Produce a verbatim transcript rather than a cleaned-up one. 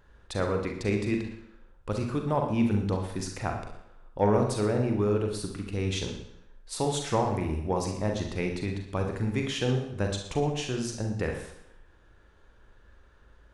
Terror dictated, but he could not even doff his cap, or utter any word of supplication, so strongly was he agitated by the conviction that tortures and death